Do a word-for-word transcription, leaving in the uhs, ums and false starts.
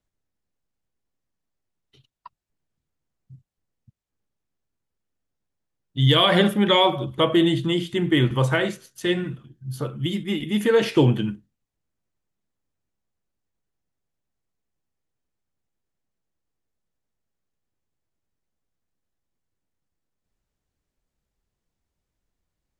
Ja, helf mir da, da bin ich nicht im Bild. Was heißt zehn, so- wie, wie, wie viele Stunden?